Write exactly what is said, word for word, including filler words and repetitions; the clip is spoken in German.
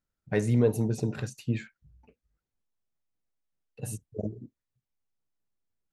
Bei Siemens ein bisschen Prestige. Das ist,